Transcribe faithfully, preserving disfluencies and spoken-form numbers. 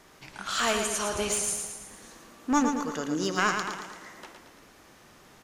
はい、そうです。モンクルには